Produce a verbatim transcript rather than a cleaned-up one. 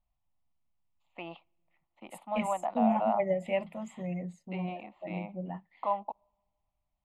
Sí, sí, es muy Es buena, la una verdad. joya, ¿cierto? Sí, es una Sí, sí, película. concuerdo.